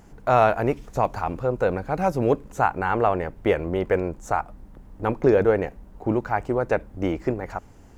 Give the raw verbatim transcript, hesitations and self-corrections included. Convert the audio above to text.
อันนี้สอบถามเพิ่มเติมนะครับถ้าสมมุติสระน้ำเราเนี่ยเปลี่ยนมีเป็นสระน้ำเกลือด้วยเนี่ยคุณลูกค้าคิดว่าจะดีขึ้นไหมครับ